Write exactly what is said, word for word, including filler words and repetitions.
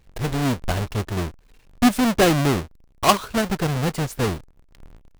మెత్తని ప్యాన్ కేకులు టిఫిన్ టైంను ఆహ్లాదకరంగా చేస్తాయి.